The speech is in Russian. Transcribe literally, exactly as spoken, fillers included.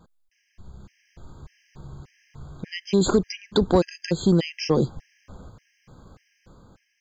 Надеюсь, хоть тупой, афина, джой.